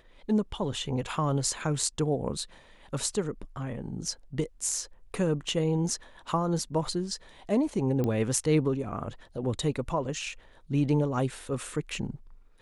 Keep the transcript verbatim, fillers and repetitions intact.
in the polishing at harness house doors, of stirrup irons, bits, curb chains, harness bosses, anything in the way of a stable yard that will take a polish, leading a life of friction.